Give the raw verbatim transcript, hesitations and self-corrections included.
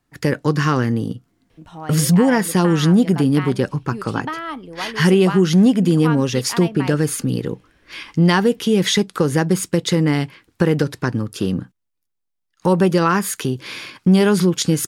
odhalený. Vzbúra sa už nikdy nebude opakovať. Hriech už nikdy nemôže vstúpiť do vesmíru. Naveky je všetko zabezpečené pred odpadnutím. Obeť lásky nerozlučne